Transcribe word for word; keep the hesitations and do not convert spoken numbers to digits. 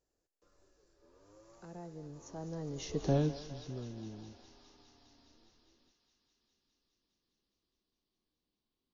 А равен национальный считается знанием?